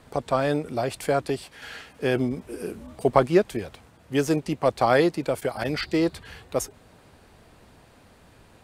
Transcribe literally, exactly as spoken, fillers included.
Parteien leichtfertig ähm, äh, propagiert wird. Wir sind die Partei, die dafür einsteht, dass